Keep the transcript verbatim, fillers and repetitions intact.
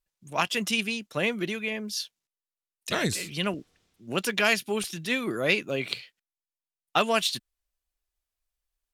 watching T V, playing video games. Nice. You know, what's a guy supposed to do, right? Like, I watched